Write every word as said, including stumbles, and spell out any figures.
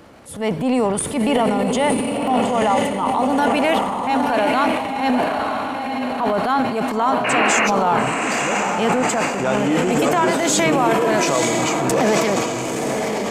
Ve diliyoruz ki bir an önce kontrol altına alınabilir. Hem karadan hem havadan yapılan çalışmalar. Ya da uçak. Yani iki tane de şey var. Evet evet.